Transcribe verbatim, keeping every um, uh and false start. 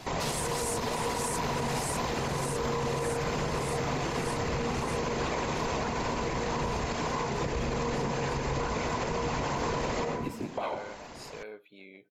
Serve you